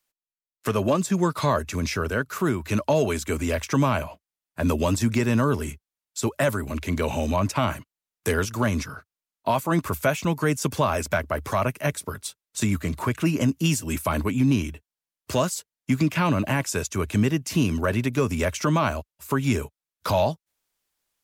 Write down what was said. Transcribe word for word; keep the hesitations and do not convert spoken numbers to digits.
For the ones who work hard to ensure their crew can always go the extra mile, and the ones who get in early so everyone can go home on time, there's Grainger, offering professional-grade supplies backed by product experts so you can quickly and easily find what you need. Plus, you can count on access to a committed team ready to go the extra mile for you. Call,